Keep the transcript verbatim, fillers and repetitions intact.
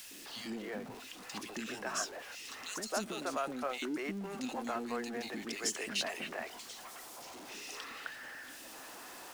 Hier die Dame. Lass uns am Anfang beten und dann wollen wir in den Bibeltext einsteigen.